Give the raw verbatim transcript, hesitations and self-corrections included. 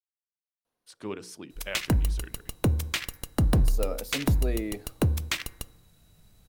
go to sleep after knee surgery? So essentially,